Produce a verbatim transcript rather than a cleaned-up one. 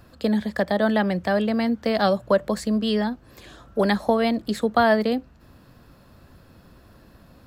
quienes rescataron lamentablemente a dos cuerpos sin vida, una joven y su padre,